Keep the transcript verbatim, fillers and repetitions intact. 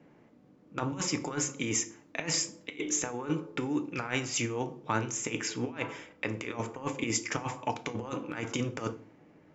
Number sequence is S eight seven two nine zero one six Y and date of birth is twelfth October nineteen thirty.